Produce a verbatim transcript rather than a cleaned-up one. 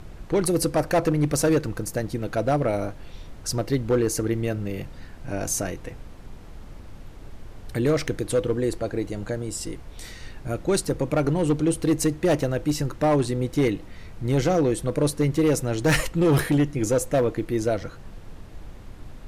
Пользоваться подкатами не посоветуем Константина Кадавра, а смотреть более современные э, сайты. Лешка, пятьсот рублей с покрытием комиссии. Костя, по прогнозу плюс тридцать пять, а на писинг-паузе метель. Не жалуюсь, но просто интересно ждать новых летних заставок и пейзажах.